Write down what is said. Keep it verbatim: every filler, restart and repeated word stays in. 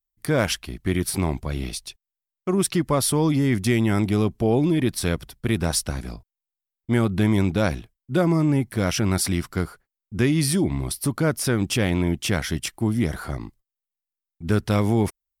Кашки перед сном поесть. Русский посол ей в День ангела полный рецепт предоставил. Мед да миндаль, да манной каши на сливках, да изюму с цукатцем чайную чашечку верхом. До того